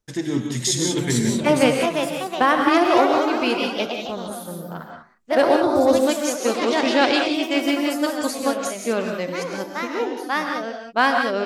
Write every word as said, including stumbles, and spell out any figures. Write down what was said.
ediyordu, tiksiniyordu peynirden. Evet, evet. Ben bir ara onun gibiydim et konusunda. Ve onu bozmak istiyordum. O çocuğa ilk dediğinizde kusmak istiyorum demişti. Hatırlıyor musun? Ben de öyle. Ben de öyle.